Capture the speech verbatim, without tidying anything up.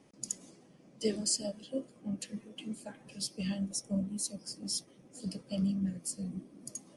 There were several contributing factors behind this early success for the penny magazine.